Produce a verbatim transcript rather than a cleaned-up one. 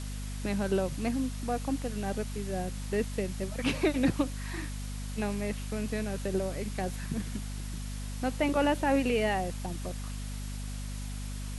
Mejor lo, mejor voy a comprar una repisa decente porque no, no me funcionó hacerlo en casa. No tengo las habilidades tampoco.